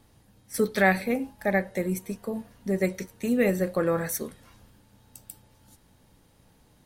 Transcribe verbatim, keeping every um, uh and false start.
Su traje, característico de detective, es de color azul.